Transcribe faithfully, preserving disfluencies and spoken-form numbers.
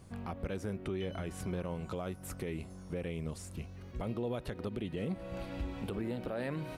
a prezentuje aj smerom k laickej verejnosti. Pán Glovaťak, dobrý deň. Dobrý deň, prajem.